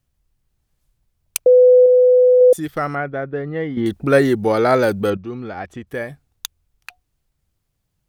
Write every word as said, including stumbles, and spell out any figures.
Si ƒe amadede nye ʋi kple yibɔ la le gbe ɖum le ati te.